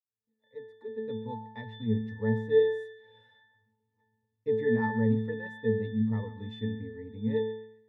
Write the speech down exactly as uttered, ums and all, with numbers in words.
It's good that the book actually addresses if you're not ready for this, then that you probably shouldn't be reading it.